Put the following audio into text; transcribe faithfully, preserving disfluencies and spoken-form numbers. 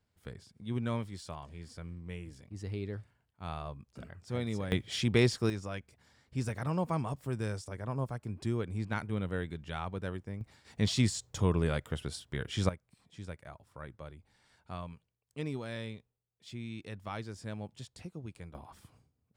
face. You would know him if you saw him. He's amazing. He's a hater. Um, Sorry, so anyway, she basically is like, he's like, I don't know if I'm up for this. Like, I don't know if I can do it. And he's not doing a very good job with everything. And she's totally like Christmas spirit. She's like, she's like Elf, right, buddy? Um, anyway, she advises him, well, just take a weekend off.